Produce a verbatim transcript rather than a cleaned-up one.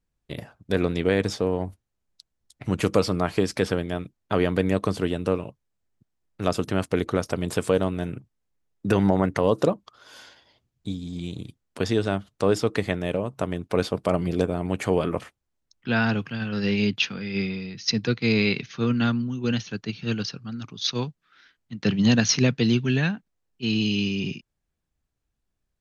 eh, del universo, muchos personajes que se venían, habían venido construyendo lo- las últimas películas también se fueron en, de un momento a otro. Y pues sí, o sea, todo eso que generó, también por eso para mí le da mucho valor. Claro, claro, de hecho, eh, siento que fue una muy buena estrategia de los hermanos Rousseau en terminar así la película y,